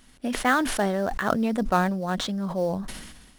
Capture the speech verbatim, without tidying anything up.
They found Fido out near the barn watching a hole.